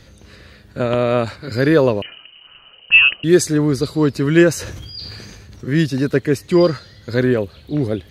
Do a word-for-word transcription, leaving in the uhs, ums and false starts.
э, Горелого. Если вы заходите в лес, видите, где-то костер горел, уголь.